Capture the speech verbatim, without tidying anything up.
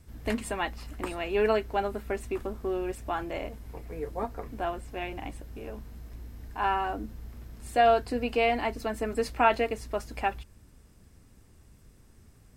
Thank you so much. Anyway, you were like one of the first people who responded. Well, you're welcome. That was very nice of you. Um, so to begin, I just want to say this project is supposed to capture